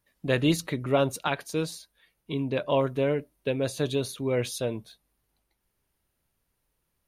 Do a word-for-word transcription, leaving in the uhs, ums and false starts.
The disk grants access in the order the messages were sent.